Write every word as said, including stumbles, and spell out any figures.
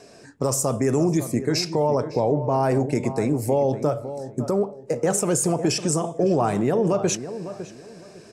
para saber onde fica a escola, qual o bairro, o que, que tem em volta. Então, essa vai ser uma pesquisa online. E ela não vai pesquisar.